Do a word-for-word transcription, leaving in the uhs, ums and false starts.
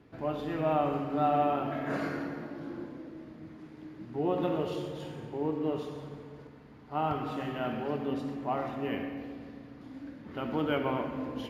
pozivam na budnost, budnost pamćenja, budnost pažnje, da budemo